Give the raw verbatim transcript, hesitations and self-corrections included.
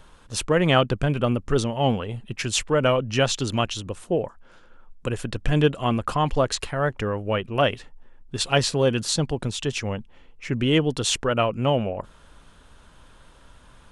The spreading out depended on the prism only, it should spread out just as much as before. But if it depended on the complex character of white light, this isolated simple constituent should be able to spread out no more.